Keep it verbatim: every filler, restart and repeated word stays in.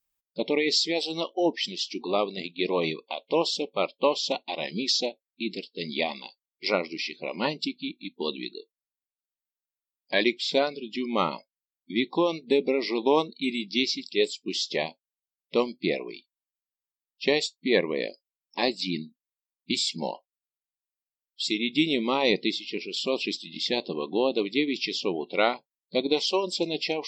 которая связана общностью главных героев Атоса, Портоса, Арамиса и Д'Артаньяна, жаждущих романтики и подвигов. Александр Дюма. Викон де Бражелон или десять лет спустя. Том первый. Часть первая. один. Письмо. В середине мая тысяча шестьсот шестидесятого года в девять часов утра, когда солнце, начавшее